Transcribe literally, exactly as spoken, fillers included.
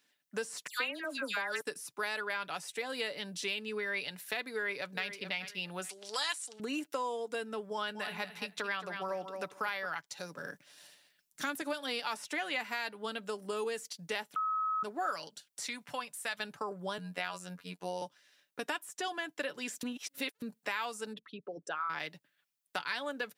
The strain of the virus that spread around Australia in January and February of nineteen nineteen was less lethal than the one that had peaked around the world the prior October. Consequently, Australia had one of the lowest death rates in the world, two point seven per one thousand people. But that still meant that at least fifteen thousand people died. The island of